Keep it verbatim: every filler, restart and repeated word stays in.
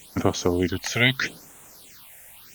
Einfach so wieder zurück.